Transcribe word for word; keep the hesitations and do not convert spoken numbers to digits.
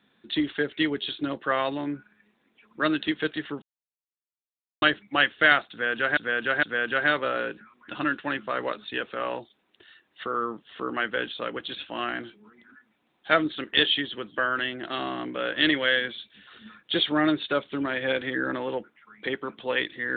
two fifty, which is no problem. Run the two fifty for my my fast veg. I have veg. I have veg. I have a one twenty-five watt C F L for for my veg side, which is fine. Having some issues with burning, um, but anyways, just running stuff through my head here on a little paper plate here.